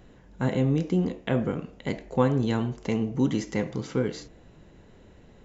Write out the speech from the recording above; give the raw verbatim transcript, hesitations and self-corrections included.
I Am meeting Abram At Kwan Yam Theng Buddhist Temple First